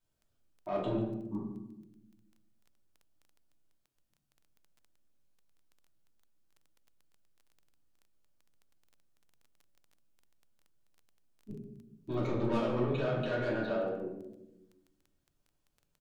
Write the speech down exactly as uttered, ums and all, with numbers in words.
हाँ तुम। मतलब दोबारा बोलो, क्या क्या कहना चाह रहे हो तुम?